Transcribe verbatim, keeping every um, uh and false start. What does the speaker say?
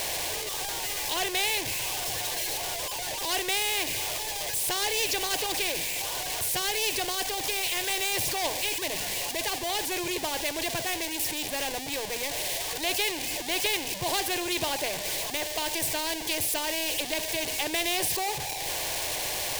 और मैं और मैं सारी जमातों के सारी जमातों के एम एन एस को, एक मिनट बेटा, बहुत ज़रूरी बात है, मुझे पता है मेरी स्पीच ज़रा लंबी हो गई है, लेकिन लेकिन बहुत ज़रूरी बात है। मैं पाकिस्तान के सारे इलेक्टेड एम एन एस को